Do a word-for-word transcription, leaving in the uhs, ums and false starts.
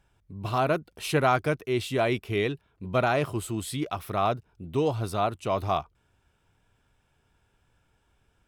بھارت شراکت ایشیائی کھیل برائے خصوصی افراد دو ہزار چودہ